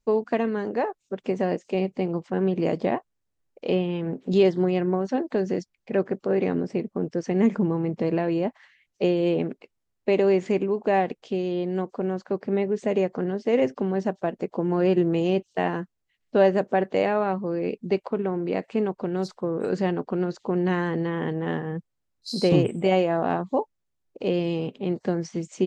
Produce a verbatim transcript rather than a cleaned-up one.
fue Bucaramanga, porque sabes que tengo familia allá, em, y es muy hermoso, entonces creo que podríamos ir juntos en algún momento de la vida. em, pero ese lugar que no conozco que me gustaría conocer es como esa parte como del Meta, toda esa parte de abajo de, de Colombia que no conozco, o sea, no conozco nada, nada, nada de, de ahí abajo. Eh, entonces sí,